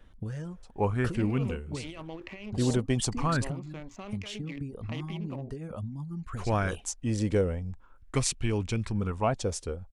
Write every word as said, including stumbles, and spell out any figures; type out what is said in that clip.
Well, or here through windows. He would have been surprised, and she'll be among in there among them presently. Quiet, easygoing, gossipy old gentleman of Wrychester